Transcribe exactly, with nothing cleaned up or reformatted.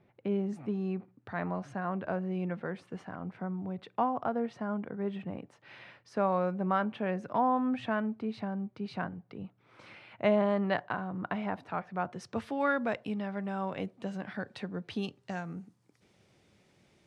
Is the primal sound of the universe the sound from which all other sound originates? So the mantra is Om Shanti Shanti Shanti. And um, I have talked about this before, but you never know. It doesn't hurt to repeat um,